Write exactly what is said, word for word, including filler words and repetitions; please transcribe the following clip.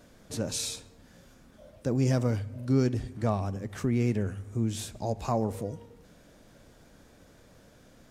us that we have a good God, a creator who's all-powerful.